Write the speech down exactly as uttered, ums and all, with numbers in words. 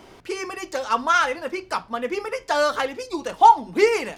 พี่ไม่ได้เจออาม่าเลยตั้งแต่พี่กลับมาเนี่ยพี่ไม่ได้เจอใครเลยพี่อยู่แต่ห้องของพี่เนี่ย